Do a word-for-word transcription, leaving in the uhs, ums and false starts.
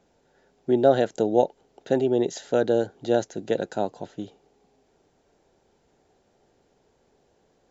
we now have to walk twenty minutes farther just to get a cup of coffee